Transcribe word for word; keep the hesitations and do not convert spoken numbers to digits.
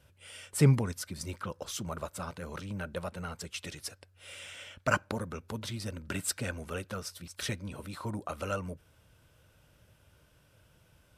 Symbolicky vznikl dvacátého osmého října devatenáct set čtyřicet. Prapor byl podřízen britskému velitelství Středního východu a velel mu